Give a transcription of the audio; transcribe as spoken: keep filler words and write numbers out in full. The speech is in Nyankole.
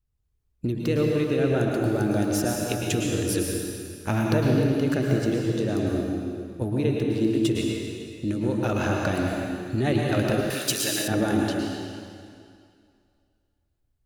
nibitera okuleetera abantu kubanganisa ebikyobwerezibwa. Abantu abaine emiteekateekero kugira ngu obwire tubuhindukire nibo abahakanyi nari abatarikwikiza n'abandi.